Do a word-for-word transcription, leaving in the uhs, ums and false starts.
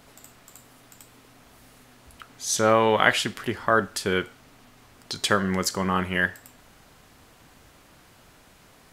So actually pretty hard to determine what's going on here.